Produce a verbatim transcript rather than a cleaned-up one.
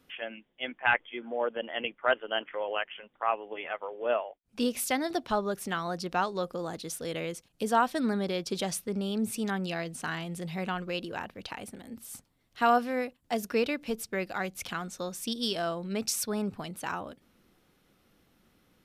impact you more than any presidential election probably ever will. The extent of the public's knowledge about local legislators is often limited to just the names seen on yard signs and heard on radio advertisements. However, as Greater Pittsburgh Arts Council C E O Mitch Swain points out,